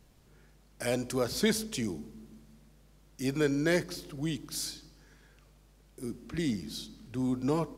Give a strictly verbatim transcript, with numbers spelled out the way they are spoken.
and to assist you in the next weeks. Please do not